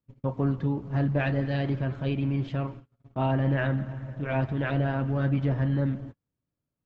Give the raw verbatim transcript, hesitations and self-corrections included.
فقلت هل بعد ذلك الخير من شر؟ قال نعم، دعاة على أبواب جهنم.